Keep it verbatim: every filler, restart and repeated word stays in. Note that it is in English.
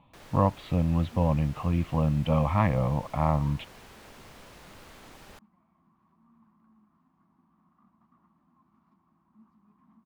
Robson was born in Cleveland, Ohio, and